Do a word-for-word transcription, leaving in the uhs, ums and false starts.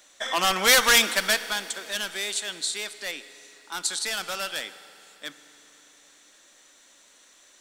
An unwavering commitment to innovation, safety and sustainability